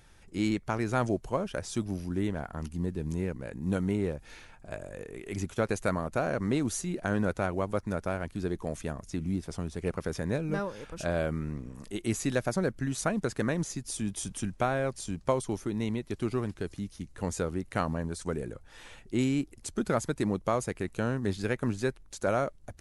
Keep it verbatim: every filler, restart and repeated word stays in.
Et parlez-en à vos proches, à ceux que vous voulez, entre guillemets, devenir ben, nommer euh, exécuteur testamentaire, mais aussi à un notaire ou à votre notaire en qui vous avez confiance. T'sais, lui, de toute façon, il est secret professionnel. Là. Ben oui, pas euh, et, et c'est la façon la plus simple parce que même si tu, tu, tu le perds, tu passes au feu, name it, il y a toujours une copie qui est conservée quand même de ce volet-là. Et tu peux transmettre tes mots de passe à quelqu'un, mais je dirais, comme je disais tout à l'heure,